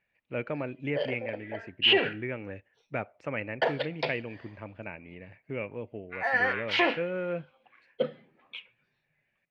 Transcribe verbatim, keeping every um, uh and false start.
แล้วก็มาเรียบเรียงกันเป็นมิวสิกวิดีโอเป็นเรื่องเลยแบบสมัยนั้นคือไม่มีใครลงทุนทำขนาดนี้นะคือแบบโอ้โหแบบดูแล้วแบบเออ